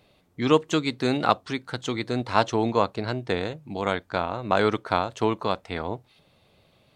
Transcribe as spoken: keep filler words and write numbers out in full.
유럽 쪽이든 아프리카 쪽이든 다 좋은 것 같긴 한데 뭐랄까 마요르카 좋을 것 같아요.